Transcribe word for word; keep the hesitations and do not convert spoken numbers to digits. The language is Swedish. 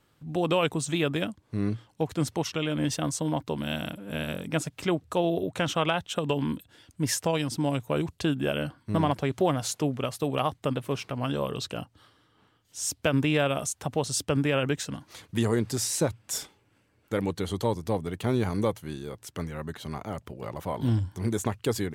både A I K:s vd mm. och den sportsliga ledningen känns som att de är eh, ganska kloka och, och kanske har lärt sig av de misstagen som A I K har gjort tidigare. Mm. När man har tagit på den här stora, stora hatten det första man gör och ska spendera, ta på sig spenderarbyxorna. Vi har ju inte sett däremot resultatet av det. Det kan ju hända att vi att spenderarbyxorna är på i alla fall. Mm. Det snackas ju